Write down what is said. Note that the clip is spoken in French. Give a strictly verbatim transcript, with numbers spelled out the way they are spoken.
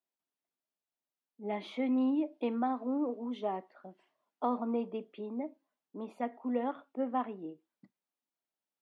La chenille est marron rougeâtre, ornée d'épines, mais sa couleur peut varier.